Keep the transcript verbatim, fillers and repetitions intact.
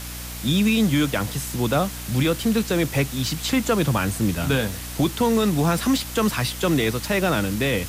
이 위인 뉴욕 양키스보다 무려 팀 득점이 백이십칠 점이 더 많습니다. 네. 보통은 뭐 한 삼십 점, 사십 점 내에서 차이가 나는데